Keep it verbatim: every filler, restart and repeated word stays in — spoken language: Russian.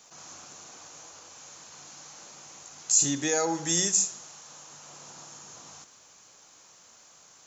тебя убить